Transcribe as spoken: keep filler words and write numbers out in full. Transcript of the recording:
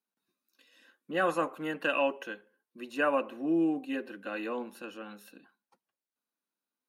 Miał zamknięte oczy, widziała długie, drgające rzęsy.